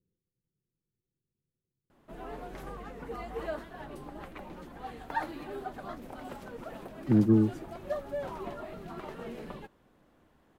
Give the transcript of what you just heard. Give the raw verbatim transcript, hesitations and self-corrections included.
जी।